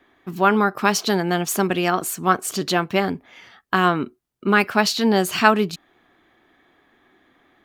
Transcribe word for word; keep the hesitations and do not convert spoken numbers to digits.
One more question, and then if somebody else wants to jump in. Um, my question is, how did you